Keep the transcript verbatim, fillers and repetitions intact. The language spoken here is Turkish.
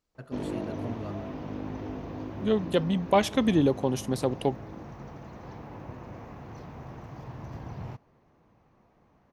Takılı şeyde konuda. Yok ya, bir başka biriyle konuştu mesela bu top